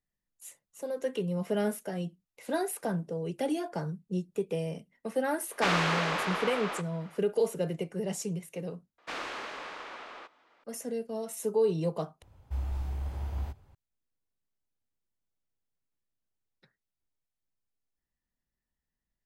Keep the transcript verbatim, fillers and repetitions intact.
その時にはフランス館いフランス館とイタリア館に行ってて、まあフランス館のそのフレンチのフルコースが出てくるらしいんですけど、まあそれがすごい良かった。